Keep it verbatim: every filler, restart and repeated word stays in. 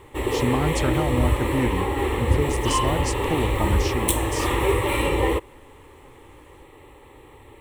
She minds her helm like a beauty, and feels the slightest pull upon her sheets.